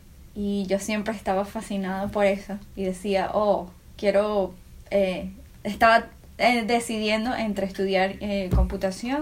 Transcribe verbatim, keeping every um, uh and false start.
Y yo siempre estaba fascinada por eso. Y decía, oh, quiero... Eh, estaba eh, decidiendo entre estudiar eh, computación